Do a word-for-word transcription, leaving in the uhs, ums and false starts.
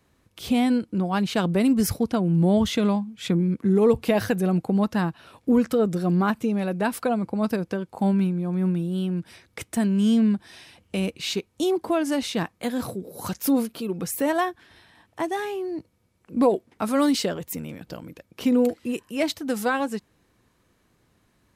כן נורא נשאר, בין אם בזכות ההומור שלו, שלא לוקח את זה למקומות האולטרה דרמטיים, אלא דווקא למקומות היותר קומיים, יומיומיים, קטנים, שעם כל זה שהערך הוא חצוב כאילו בסלע, עדיין, בואו, אבל לא נשאר רציניים יותר מדי. כאילו, יש את הדבר הזה,